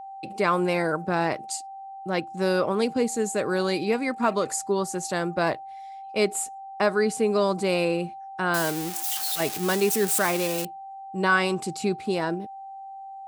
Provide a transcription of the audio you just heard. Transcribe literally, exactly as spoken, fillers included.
down there, but like the only places that really, you have your public school system, but it's every single day, um, like Monday through Friday, nine to two p.m.